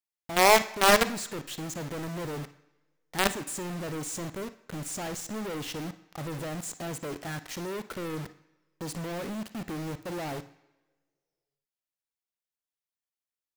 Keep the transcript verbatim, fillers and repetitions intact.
All prior descriptions have been omitted, as it seemed that a simple, concise narration of events as they actually occurred was more in keeping with the life